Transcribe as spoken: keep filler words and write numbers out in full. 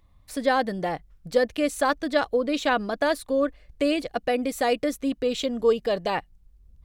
सुझाऽ दिंदा ऐ, जद् के सत्त जां ओह्दे शा मता स्कोर तेज एपेंडिसाइटिस दी पेशेनगोई करदा ऐ।